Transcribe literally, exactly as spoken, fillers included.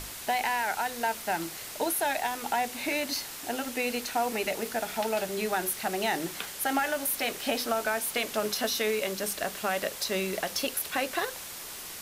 They are. I love them. Also, um, I've heard, a little birdie told me that we've got a whole lot of new ones coming in. So my little stamp catalogue I've stamped on tissue and just applied it to a text paper.